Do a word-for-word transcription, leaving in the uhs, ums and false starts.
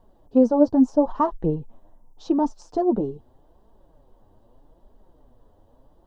He has always been so happy. She must still be.